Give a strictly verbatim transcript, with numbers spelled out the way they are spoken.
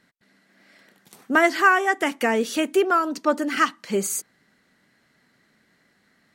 Mae rhai adegau lle dim ond bod yn hapus